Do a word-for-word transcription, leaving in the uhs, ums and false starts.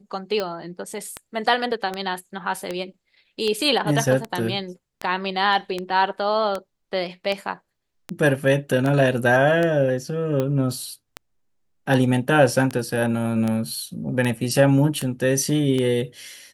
contigo. Entonces, mentalmente también has- nos hace bien. Y sí, las otras cosas Exacto. también, caminar, pintar, todo te despeja. Perfecto, no, la verdad, eso nos alimenta bastante, o sea, no, nos beneficia mucho. Entonces, sí, eh,